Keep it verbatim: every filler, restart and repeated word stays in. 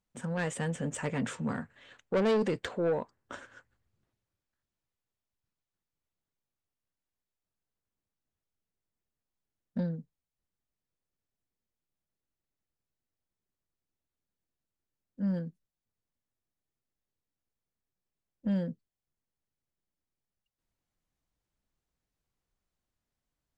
层外三层才敢出门，我累又得拖。嗯嗯嗯